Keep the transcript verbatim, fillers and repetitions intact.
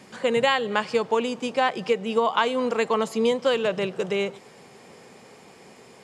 general, más geopolítica, y que digo, hay un reconocimiento de, de, de